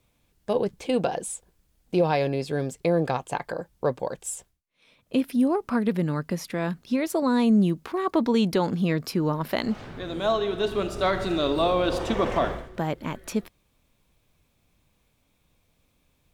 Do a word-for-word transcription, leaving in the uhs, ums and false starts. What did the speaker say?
but with two buzz. The Ohio Newsroom's Aaron Gottsacker reports. If you're part of an orchestra, here's a line you probably don't hear too often. Yeah, the melody with this one starts in the lowest tuba part. But at Tiffany